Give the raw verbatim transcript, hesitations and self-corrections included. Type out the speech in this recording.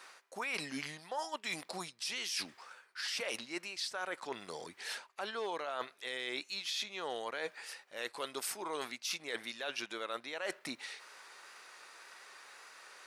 quello, il modo in cui Gesù sceglie di stare con noi. Allora eh, il Signore, eh, quando furono vicini al villaggio dove erano diretti,